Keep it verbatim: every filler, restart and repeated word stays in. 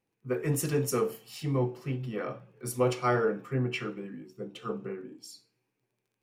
The incidence of hemiplegia is much higher in premature babies than term babies.